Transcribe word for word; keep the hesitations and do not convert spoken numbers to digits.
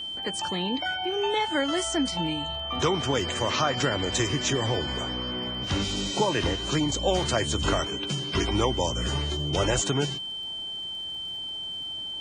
It's cleaned. You never listen to me. Don't wait for high drama to hit your home. Qualinet cleans all types of carpet with no bother. One estimate,